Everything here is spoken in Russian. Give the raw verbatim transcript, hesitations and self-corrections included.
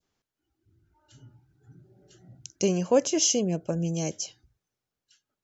ты не хочешь имя поменять